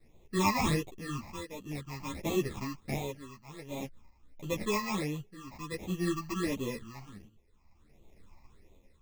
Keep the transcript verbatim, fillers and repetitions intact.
Right, you say that you're not an older, and you're not a, but you're right, you say that you're the